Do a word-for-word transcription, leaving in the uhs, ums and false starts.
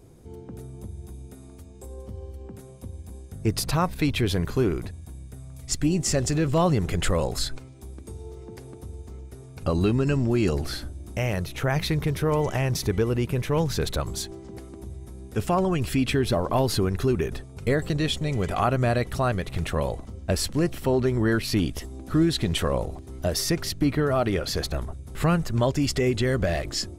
Its top features include speed-sensitive volume controls, aluminum wheels, and traction control and stability control systems. The following features are also included: air conditioning with automatic climate control, a split folding rear seat, cruise control, a six-speaker audio system, front multi-stage airbags,